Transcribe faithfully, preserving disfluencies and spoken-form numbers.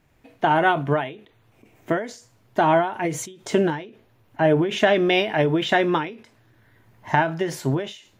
Tara bright. First, Tara I see tonight. I wish I may, I wish I might have this wish